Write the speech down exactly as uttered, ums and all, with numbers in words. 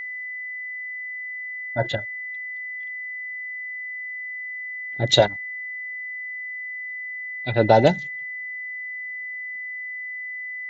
अच्छा। अच्छा। अच्छा दादा।